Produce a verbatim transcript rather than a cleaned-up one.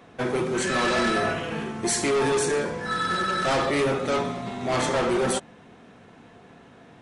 कोई पूछने वाला नहीं है। इसकी वजह से काफी हद तक माशरा बिगड़